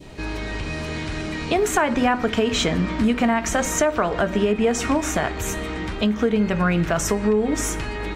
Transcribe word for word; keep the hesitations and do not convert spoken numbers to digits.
Inside the application, you can access several of the A B S rule sets, including the Marine Vessel Rules,